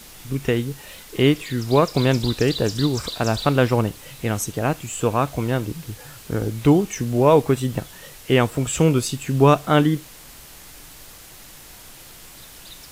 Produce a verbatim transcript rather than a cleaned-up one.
bouteilles et tu vois combien de bouteilles tu as bu à la fin de la journée. Et dans ces cas-là, tu sauras combien de, de, euh, d'eau tu bois au quotidien. Et en fonction de si tu bois un litre